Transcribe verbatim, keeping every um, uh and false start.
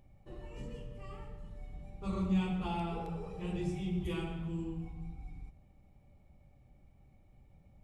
Ternyata gadis impianku